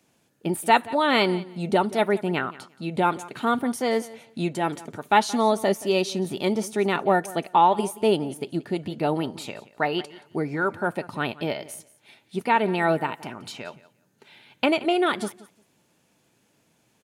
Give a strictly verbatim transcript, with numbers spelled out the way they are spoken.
In step one, you dumped everything out. You dumped the conferences, you dumped the professional associations, the industry networks, like all these things that you could be going to, right? Where your perfect client is. You've got to narrow that down too. And it may not just